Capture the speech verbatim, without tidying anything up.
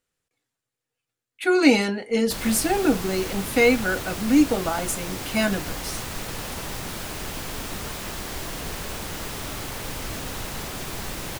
Julian is presumably in favor of legalizing cannabis.